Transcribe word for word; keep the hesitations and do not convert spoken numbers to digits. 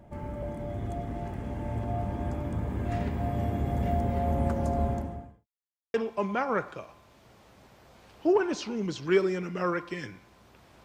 America. Who in this room is really an American?